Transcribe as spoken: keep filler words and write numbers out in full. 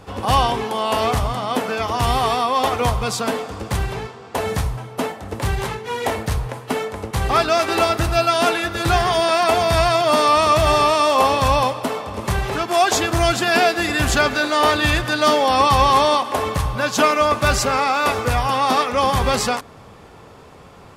الله بعاروح بسن الو دلو دلالي دلو تبوشي بروشي ديري بشاف دلالي دلو نجارو بسن بعاروح بسن